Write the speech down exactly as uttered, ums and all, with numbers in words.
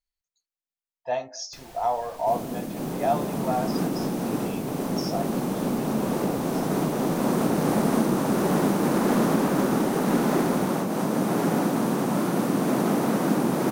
thanks to our augmented reality glasses, gain insight.